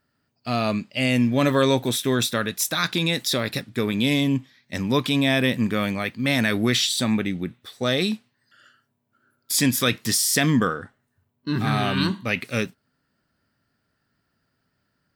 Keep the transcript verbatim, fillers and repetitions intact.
Um, and one of our local stores started stocking it. So I kept going in and looking at it and going like, man, I wish somebody would play. Since like December, mm-hmm. um, like a